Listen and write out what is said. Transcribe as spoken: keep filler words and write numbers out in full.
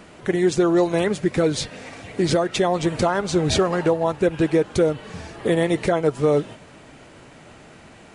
Going to use their real names because these are challenging times, and we certainly don't want them to get uh, in any kind of uh,